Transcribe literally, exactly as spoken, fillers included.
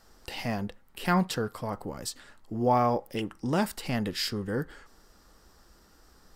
hand counterclockwise, while a left-handed shooter